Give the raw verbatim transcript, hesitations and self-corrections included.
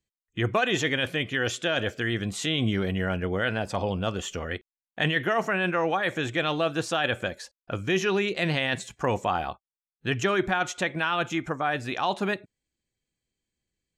Your buddies are going to think you're a stud if they're even seeing you in your underwear, and that's a whole nother story. And your girlfriend and or wife is going to love the side effects, a visually enhanced profile. The Joey Pouch technology provides the ultimate